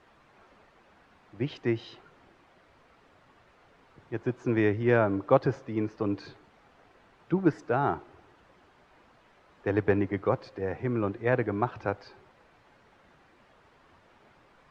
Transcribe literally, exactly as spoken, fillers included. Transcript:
wichtig. Jetzt sitzen wir hier im Gottesdienst und du bist da, der lebendige Gott, der Himmel und Erde gemacht hat.